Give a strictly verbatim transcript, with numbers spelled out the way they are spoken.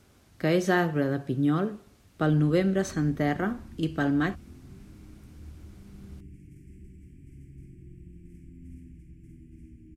Que és arbre de pinyol, pel novembre s'enterra i pel maig